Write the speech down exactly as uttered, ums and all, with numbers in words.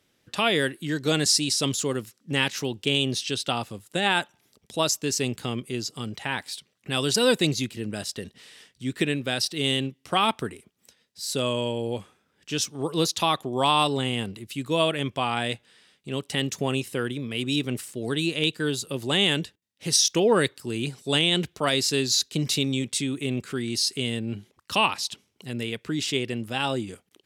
retired, you're going to see some sort of natural gains just off of that. Plus, this income is untaxed. Now, there's other things you could invest in. You could invest in property. So just r- let's talk raw land. If you go out and buy, you know, ten, twenty, thirty, maybe even forty acres of land, historically, land prices continue to increase in cost and they appreciate in value.